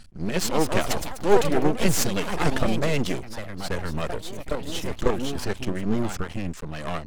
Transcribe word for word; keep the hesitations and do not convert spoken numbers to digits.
Miss Oldcastle, go to your room instantly. I command you, said her mother. She approached as if to remove her hand from my arm.